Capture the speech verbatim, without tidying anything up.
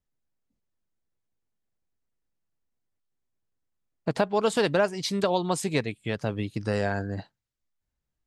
E tabii orası öyle. Biraz içinde olması gerekiyor tabii ki de yani.